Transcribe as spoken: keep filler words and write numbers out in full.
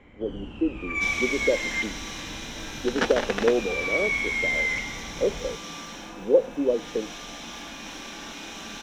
what you should do. Give yourself a beat. Give yourself a normal and ask yourself, okay, what do I think